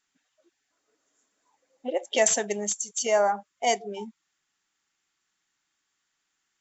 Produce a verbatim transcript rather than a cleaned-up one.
редкие особенности тела adme